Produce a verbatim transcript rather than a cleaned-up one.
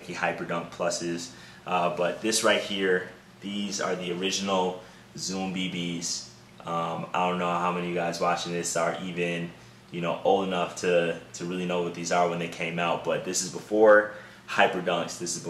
Hyperdunk Pluses, uh, but this right here, these are the original Zoom B Bs. Um, I don't know how many of you guys watching this are even, you know, old enough to to really know what these are when they came out, but this is before Hyperdunks. This is before